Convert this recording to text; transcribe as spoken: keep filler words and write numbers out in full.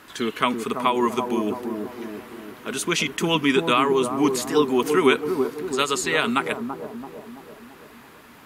to account for the power of the bow. I just wish he'd told me that the arrows would still go through it, because as I say, I knack it.